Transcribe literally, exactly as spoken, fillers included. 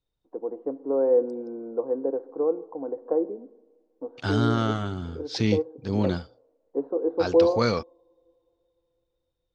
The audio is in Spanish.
Por ejemplo, el, los Elder Scrolls, como el Skyrim. No sé ah, si, sí, de una. Eso, eso Alto puedo, juego.